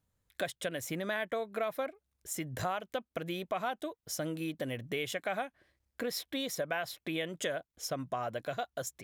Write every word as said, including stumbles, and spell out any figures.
कश्चन सिनेमाटोग्राफर् सिद्धार्थप्रदीपः तु सङ्गीतनिर्देशकः, Christie Sebastian च सम्पादकः अस्ति।